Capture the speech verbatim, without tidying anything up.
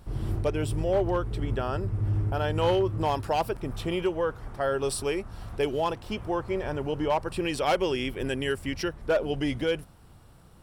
But there's more work to be done, and I know nonprofits continue to work tirelessly. They want to keep working, and there will be opportunities, I believe, in the near future that will be good